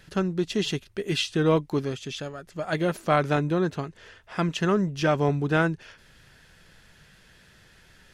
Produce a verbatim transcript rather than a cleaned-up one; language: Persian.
تان به چه شکل به اشتراک گذاشته شود و اگر فرزندانتان همچنان جوان بودند